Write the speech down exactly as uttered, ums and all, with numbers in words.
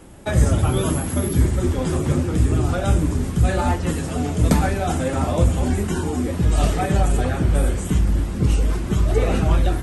係推住推左手腳推住，係啦，係啦，即係隻手，係啦，係啦，好，左邊嘅，係啦，係啊，對。